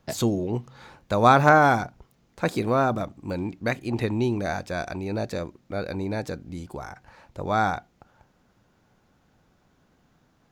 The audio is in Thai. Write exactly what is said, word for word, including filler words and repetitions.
สูงแต่ว่าถ้าถ้าเขียนว่าแบบเหมือน back intending นะอาจจะอันนี้น่าจะอันนี้น่าจะดีกว่าแต่ว่า